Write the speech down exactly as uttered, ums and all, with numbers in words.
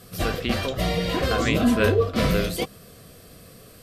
for people. That means that there's